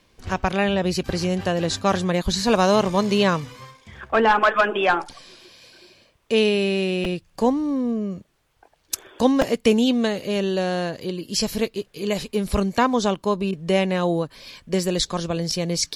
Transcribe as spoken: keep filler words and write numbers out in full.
A parlar amb la vicepresidenta de les Corts, María José Salvador. Bon dia. Hola, molt bon dia. Eh, com, com tenim el, el, el, el enfrontamos al covid dinou des de les Corts Valencianes?